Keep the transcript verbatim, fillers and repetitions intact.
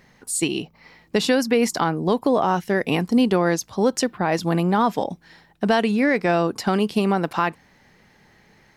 Let's see. The show's based on local author Anthony Doerr's Pulitzer Prize-winning novel. About a year ago, Tony came on the podcast.